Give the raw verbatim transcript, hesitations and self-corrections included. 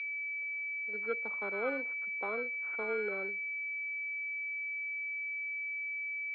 где похоронен степан шаумян